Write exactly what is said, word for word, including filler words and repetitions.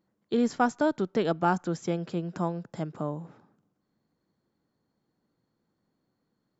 it is faster to take a bus to Sian Keng Tong Temple